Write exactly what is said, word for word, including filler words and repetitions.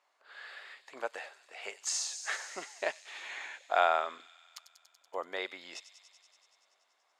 Think about the, the hits. um, or maybe you